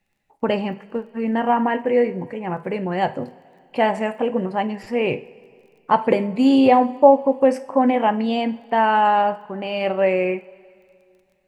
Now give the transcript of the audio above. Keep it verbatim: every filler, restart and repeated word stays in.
Por ejemplo, pues hay una rama del periodismo que se llama periodismo de datos, que hace hasta algunos años se aprendía un poco pues con herramientas, con R,